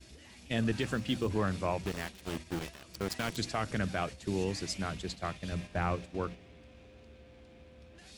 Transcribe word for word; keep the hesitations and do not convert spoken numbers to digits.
and the different people who are involved in actually doing it. So it's not just talking about tools. It's not just talking about work.